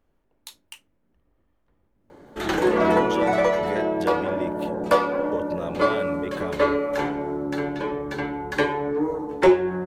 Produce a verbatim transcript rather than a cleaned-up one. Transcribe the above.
Jack get jabi lick, but na man make am.